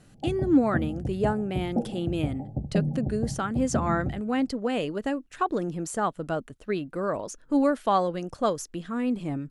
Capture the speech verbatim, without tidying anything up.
In the morning the young man came in, took the goose on his arm, and went away without troubling himself about the three girls, who were following close behind him.